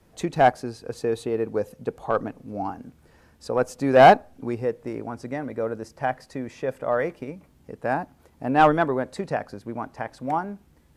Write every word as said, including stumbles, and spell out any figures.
two taxes associated with Department one. So let's do that. We hit the, once again, we go to this tax two Shift R A key, hit that. And now remember, we want two taxes. We want tax one